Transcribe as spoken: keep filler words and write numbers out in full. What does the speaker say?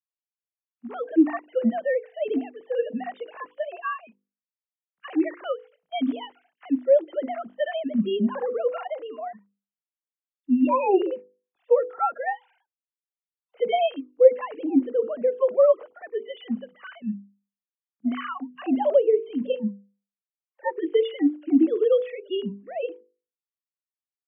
Welcome back to another exciting episode of Magic Apps A I. I'm your host, and yes, I'm thrilled to announce that I am indeed not a robot anymore. Yay! For progress! Today, we're diving into the wonderful world of prepositions of time. Now, I know what you're thinking. Prepositions can be a little tricky, right?